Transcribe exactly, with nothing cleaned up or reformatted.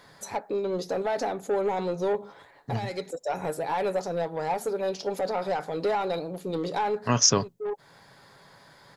hatten, mich dann weiterempfohlen haben und so. Äh, gibt es das. Also der eine sagt dann, ja, woher hast du denn den Stromvertrag? Ja, von der. Und dann rufen die mich an. Ach so.